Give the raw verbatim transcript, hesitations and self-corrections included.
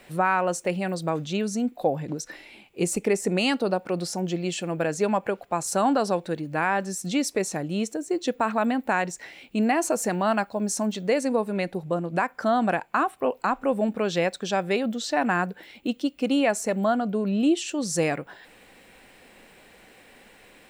valas, terrenos baldios e em córregos. Esse crescimento da produção de lixo no Brasil é uma preocupação das autoridades, de especialistas e de parlamentares. E nessa semana, a Comissão de Desenvolvimento Urbano da Câmara apro- aprovou um projeto que já veio do Senado e que cria a Semana do Lixo Zero.